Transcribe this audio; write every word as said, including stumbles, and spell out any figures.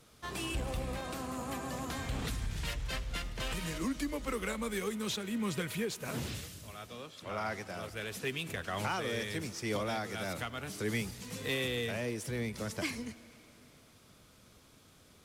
En el último programa de hoy nos salimos del fiesta. Hola a todos. Hola, ¿qué tal? Los del streaming que acabamos ah, de... Ah, del streaming, sí, hola, ¿qué tal? Cámaras. Streaming. Eh... Hey, streaming, ¿cómo estás?